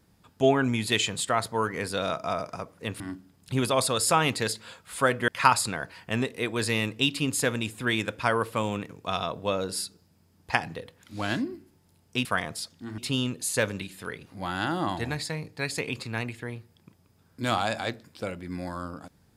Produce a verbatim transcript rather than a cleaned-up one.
Born musician. Strasbourg is a, a, a in, mm. He was also a scientist, Friedrich Kästner, and it was in eighteen seventy-three the pyrophone uh, was patented. When? In France, mm-hmm. eighteen seventy-three. Wow. Didn't I say? Did I say eighteen ninety-three? No, I, I thought it'd be more.